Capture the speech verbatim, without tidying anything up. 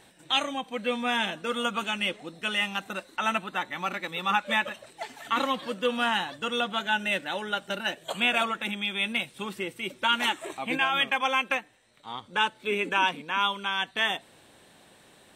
අරම පුදුම දුර්ලභ ගණයේ පුද්ගලයන් අතර අලන පුතා කැමරක මේ මහත්මයාට අරම පුදුම දුර්ලභ ගණයේ රැවුල් අතර මේ රැවුලට හිමි වෙන්නේ සුවිශේෂී ස්ථානයක්. hina වෙන්න බලන්න. දත් විහිදා hina වුණාට